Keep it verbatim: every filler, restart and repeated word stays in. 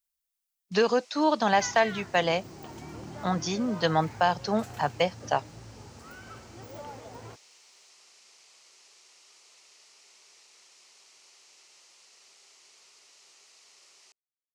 De retour dans la salle du palais, Ondine demande pardon à Bertha.